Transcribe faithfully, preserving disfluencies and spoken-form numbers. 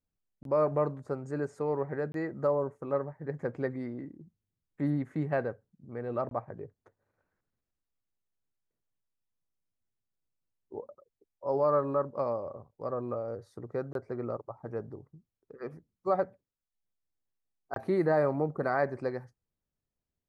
بر- برضو تنزيل الصور والحاجات دي، دور في الاربع حاجات هتلاقي في في هدف من الاربع حاجات. و- ورا الاربع اه ورا ال- السلوكيات ده تلاقي الاربع حاجات دول. في واحد. اكيد ايوه، ممكن عادي تلاقي.